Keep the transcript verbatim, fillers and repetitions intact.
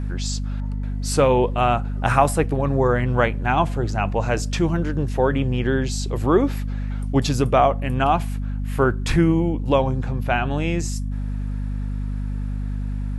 So uh, a house like the one we're in right now, for example, has two hundred forty meters of roof, which is about enough for two low-income families